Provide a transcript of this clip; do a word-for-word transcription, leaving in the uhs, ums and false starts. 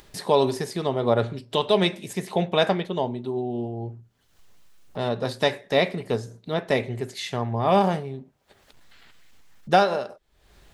Psicólogo, esqueci o nome agora. Totalmente, esqueci completamente o nome do. ah, das tec- técnicas. Não é técnicas que chama. Ai, da,